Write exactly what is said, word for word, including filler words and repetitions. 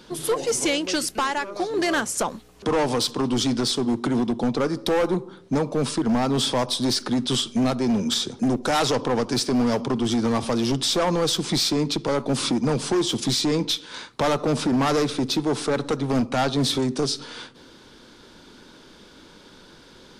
suficientes para a condenação. Provas produzidas sob o crivo do contraditório não confirmaram os fatos descritos na denúncia. No caso, a prova testemunhal produzida na fase judicial não é suficiente para não foi suficiente para confirmar a efetiva oferta de vantagens feitas